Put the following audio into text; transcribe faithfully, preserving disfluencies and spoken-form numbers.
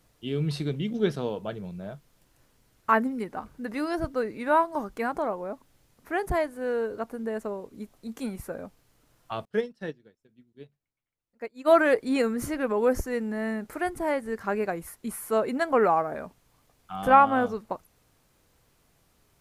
이 음식은 미국에서 많이 먹나요? 아닙니다. 근데 미국에서도 유명한 것 같긴 하더라고요. 프랜차이즈 같은 데서 있, 있긴 있어요. 아, 프랜차이즈가 있어요, 미국에? 그러니까 이거를 이 음식을 먹을 수 있는 프랜차이즈 가게가 있, 있어 있는 걸로 알아요. 아, 드라마에도 막